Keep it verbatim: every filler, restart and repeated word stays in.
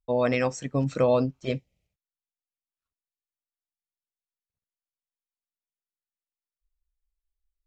nei nostri confronti.